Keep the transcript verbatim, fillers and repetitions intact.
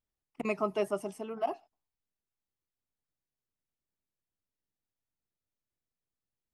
¿Que me contestas el celular?